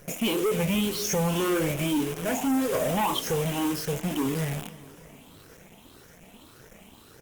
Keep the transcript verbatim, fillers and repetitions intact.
I feel everybody stronger already. Last time I got a lot stronger, so we don't know.